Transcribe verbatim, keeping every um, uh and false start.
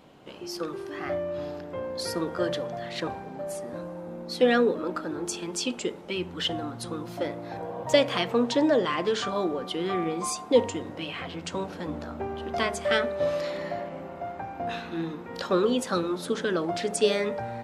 送饭，送各种的生活物资。虽然我们可能前期准备不是那么充分，在台风真的来的时候，我觉得人心的准备还是充分的，就大家嗯，同一层宿舍楼之间